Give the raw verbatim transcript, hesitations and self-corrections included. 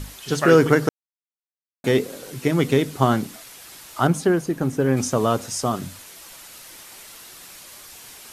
Just really quickly, okay, game week eight punt. I'm seriously considering Salah to Son.